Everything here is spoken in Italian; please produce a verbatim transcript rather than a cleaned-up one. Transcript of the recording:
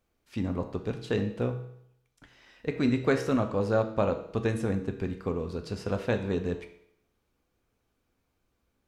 fino all'otto per cento, e quindi questa è una cosa para- potenzialmente pericolosa, cioè se la Fed vede